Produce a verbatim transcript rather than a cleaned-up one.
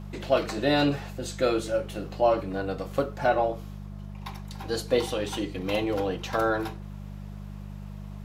He plugs it in. This goes out to the plug and then to the foot pedal. This basically so you can manually turn